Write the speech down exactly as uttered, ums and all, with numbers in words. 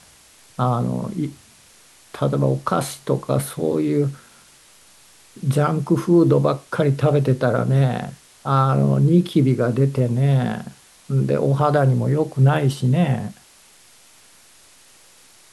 あの、い例えばお菓子とかそういうジャンクフードばっかり食べてたらね、あの、ニキビが出てね、で、お肌にも良くないしね、